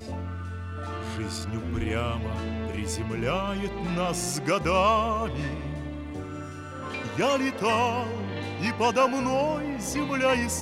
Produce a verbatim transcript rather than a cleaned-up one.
Жизнь упрямо приземляет нас с годами. Я летал, и подо мной земля и